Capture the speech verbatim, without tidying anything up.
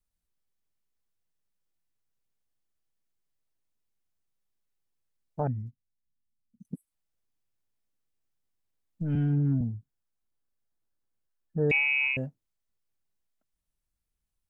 はい。うん。えー